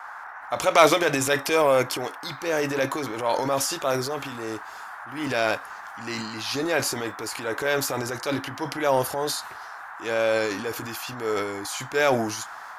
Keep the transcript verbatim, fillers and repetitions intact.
Après, par exemple, il y a des acteurs euh, qui ont hyper aidé la cause. Genre Omar Sy, par exemple, il est, lui, il a, il est, il est génial ce mec parce qu'il a quand même, c'est un des acteurs les plus populaires en France. Et, euh, il a fait des films euh, super où,